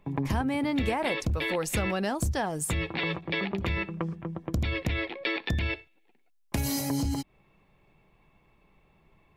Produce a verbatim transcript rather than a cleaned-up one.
Come in and get it before someone else does.